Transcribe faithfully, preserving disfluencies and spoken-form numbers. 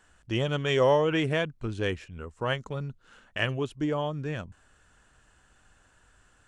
The enemy already had possession of Franklin and was beyond them.